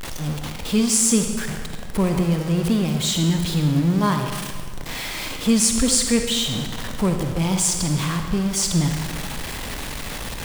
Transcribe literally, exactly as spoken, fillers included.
His secret for the alleviation of human life. His prescription for the best and happiest method.